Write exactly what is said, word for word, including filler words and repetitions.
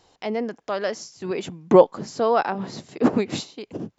and then the toilet sewage broke so I was filled with shit